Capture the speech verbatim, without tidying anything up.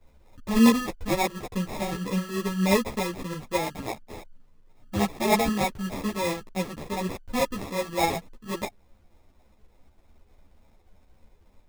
Only the pad is contained in leaving no trace of his death. My father might consider it as a place purposely left with